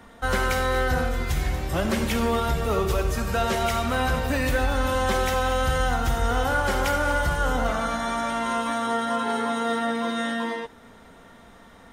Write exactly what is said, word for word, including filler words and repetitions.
हंजुआ तो बचदा मैं फिरा